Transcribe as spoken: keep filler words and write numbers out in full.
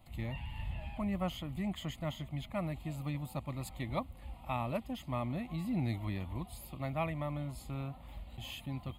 ponieważ większość naszych mieszkanek jest z województwa podlaskiego, ale też mamy i z innych województw. Najdalej mamy z Święto,